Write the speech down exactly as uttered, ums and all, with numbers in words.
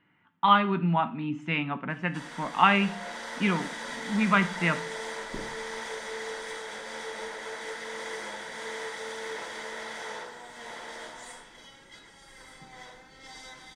I wouldn't want me staying up, and I've said this before, I, you know, we might stay up